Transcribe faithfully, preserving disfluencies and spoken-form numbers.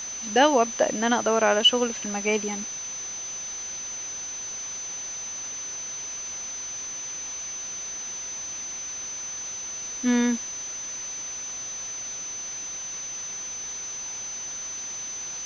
ده وابدأ ان انا ادور على شغل في المجال يعني. امم